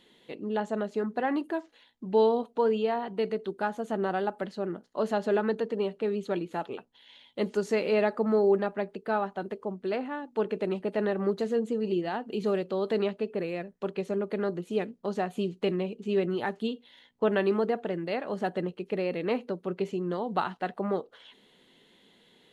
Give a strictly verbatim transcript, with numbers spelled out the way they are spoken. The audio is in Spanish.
En la sanación pránica, vos podías desde tu casa sanar a la persona, o sea, solamente tenías que visualizarla. Entonces era como una práctica bastante compleja porque tenías que tener mucha sensibilidad y sobre todo tenías que creer, porque eso es lo que nos decían. O sea, si tenés, si venís aquí con ánimos de aprender, o sea, tenés que creer en esto, porque si no, vas a estar como